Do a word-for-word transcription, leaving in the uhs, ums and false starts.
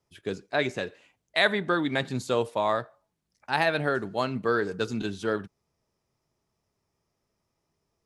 because, like I said, every bird we mentioned so far, I haven't heard one bird that doesn't deserve